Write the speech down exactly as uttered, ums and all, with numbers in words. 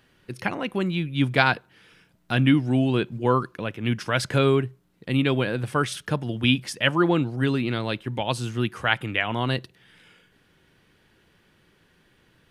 It's kind of like when you, you've got a new rule at work, like a new dress code, and, you know, when the first couple of weeks, everyone really, you know, like your boss is really cracking down on it.